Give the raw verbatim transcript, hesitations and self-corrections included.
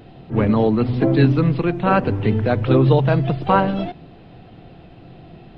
When all the citizens retire to take their clothes off and perspire,